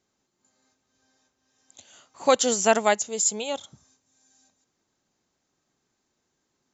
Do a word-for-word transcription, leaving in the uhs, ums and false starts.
хочешь взорвать весь мир